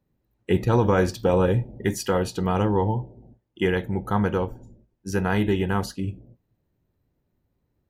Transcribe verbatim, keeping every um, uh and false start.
A televised ballet, it stars Tamara Rojo, Irek Mukhamedov, Zenaida Yanowski.